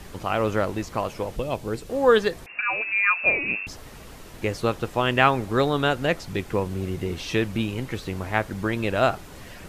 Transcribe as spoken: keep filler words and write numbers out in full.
titles or at least college football playoff berths, or is it? Guess we'll have to find out and grill them at next Big twelve Media Day. Should be interesting. Might have to bring it up.